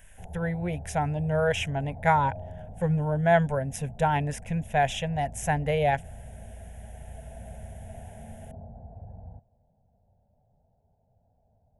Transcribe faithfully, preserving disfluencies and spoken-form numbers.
three weeks on the nourishment it got from the remembrance of Dinah's confession that Sunday after.